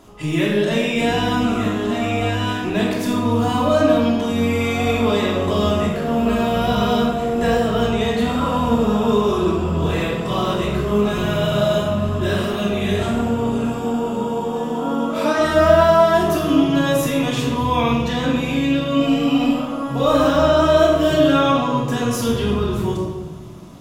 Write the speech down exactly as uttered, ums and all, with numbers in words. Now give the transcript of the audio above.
هي الأيام نكتبها ونمضي ويبقى ذكرنا دهرا يجول ويبقى ذكرنا دهرا يجول. حياة الناس مشروع جميل وهذا العمر تنسجه الفضل